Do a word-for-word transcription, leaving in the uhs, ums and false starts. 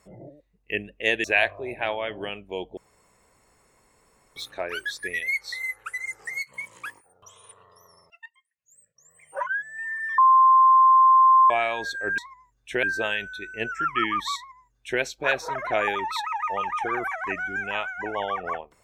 and, and exactly how I run vocal coyote stands. Files are designed to introduce trespassing coyotes on turf they do not belong on.